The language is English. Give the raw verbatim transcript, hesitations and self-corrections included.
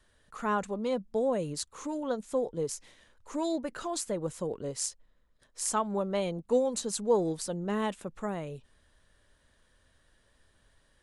The crowd were mere boys, cruel and thoughtless, cruel because they were thoughtless. Some were men, gaunt as wolves and mad for prey.